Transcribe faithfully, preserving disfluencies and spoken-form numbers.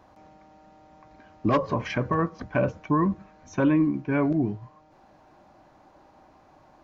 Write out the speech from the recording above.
Lots of shepherds passed through, selling their wool.